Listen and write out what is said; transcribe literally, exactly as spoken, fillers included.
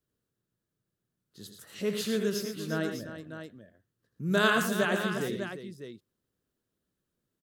Just picture this nightmare. Massive accusation.